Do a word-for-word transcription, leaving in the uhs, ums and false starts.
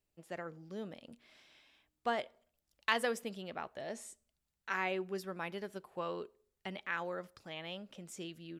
that are looming. But as I was thinking about this, I was reminded of the quote, "An hour of planning can save you